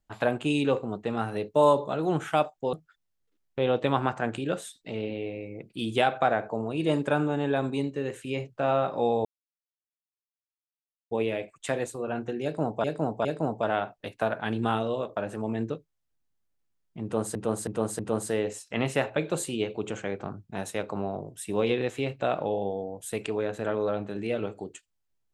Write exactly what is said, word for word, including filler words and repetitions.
tranquilos, como temas de pop, algún rap, pop, pero temas más tranquilos. Eh, y ya para como ir entrando en el ambiente de fiesta o voy a escuchar eso durante el día como para, como para, como para estar animado para ese momento. Entonces, entonces, entonces, entonces, en ese aspecto sí escucho reggaetón. O sea, como si voy a ir de fiesta o sé que voy a hacer algo durante el día, lo escucho.